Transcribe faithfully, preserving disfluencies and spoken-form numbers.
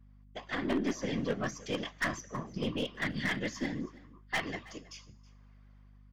The fan of the cylinder was still as Oglivie and Henderson had left it.